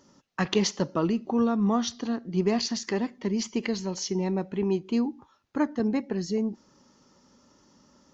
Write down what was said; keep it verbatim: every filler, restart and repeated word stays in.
Aquesta pel·lícula mostra diverses característiques del cinema primitiu però també presenta